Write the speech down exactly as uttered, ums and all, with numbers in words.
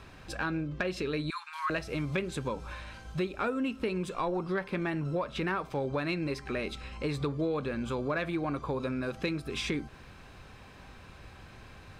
and basically you're more or less invincible. The only things I would recommend watching out for when in this glitch is the wardens, or whatever you want to call them, the things that shoot.